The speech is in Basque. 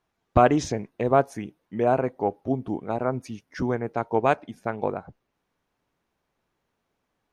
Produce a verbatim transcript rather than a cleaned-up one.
Parisen ebatzi beharreko puntu garrantzitsuenetako bat izango da.